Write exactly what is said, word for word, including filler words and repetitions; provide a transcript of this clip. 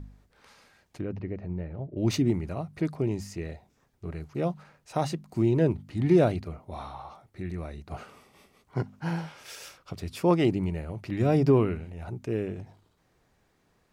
들려드리게 됐네요. 오십 위입니다. 필 콜린스의 노래고요. 사십구 위는 빌리 아이돌. 와, 빌리 아이돌. 갑자기 추억의 이름이네요. 빌리 아이돌. 한때